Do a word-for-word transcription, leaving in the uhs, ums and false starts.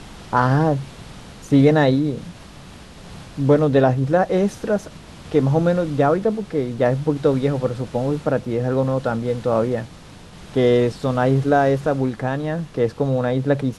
Ah, siguen ahí. Bueno, de las islas extras, que más o menos, ya ahorita porque ya es un poquito viejo, pero supongo que para ti es algo nuevo también todavía. Que son la isla esta Vulcania, que es como una isla que